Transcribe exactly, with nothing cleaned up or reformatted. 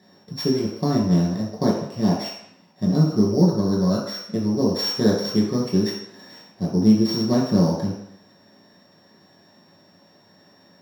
considering a fine man and quite the catch, and Uncle Mortimer remarks, in the little spirits he approaches, "I believe this is my dog."